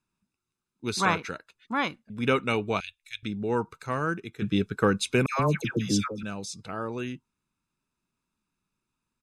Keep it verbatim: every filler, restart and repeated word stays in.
with Star right. Trek. Right. We don't know what. It could be more Picard. It could be a Picard spinoff. It could be something else entirely.